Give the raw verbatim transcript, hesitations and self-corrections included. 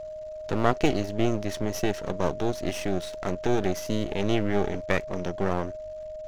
The market is being dismissive about those issues until they see any real impact on the ground.